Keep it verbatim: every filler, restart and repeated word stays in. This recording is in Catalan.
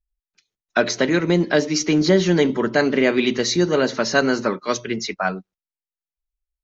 Exteriorment es distingeix una important rehabilitació de les façanes del cos principal.